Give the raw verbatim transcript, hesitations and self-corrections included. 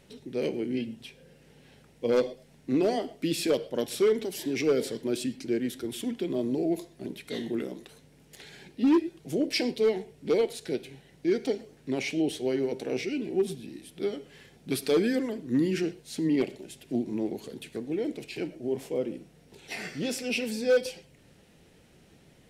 да, вы видите, на пятьдесят процентов снижается относительный риск инсульта на новых антикоагулянтах. И, в общем-то, да, так сказать, это нашло свое отражение вот здесь, да, достоверно ниже смертность у новых антикоагулянтов, чем варфарин. Если же взять